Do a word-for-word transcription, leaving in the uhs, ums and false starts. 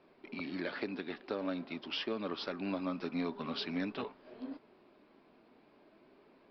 ¿Y la gente que está en la institución o los alumnos no han tenido conocimiento?